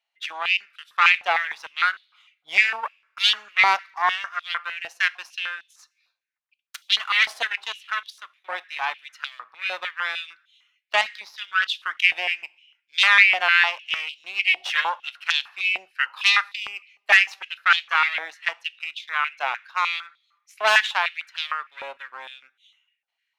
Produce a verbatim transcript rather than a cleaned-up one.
join for five dollars a month, you unlock all of our bonus episodes. And also, it just helps support the Ivory Tower Boiler Room. Thank you so much for giving Mary and I a needed jolt of caffeine for coffee. Thanks for the five dollars. Head to patreon.com slash Ivory Tower Boiler Room.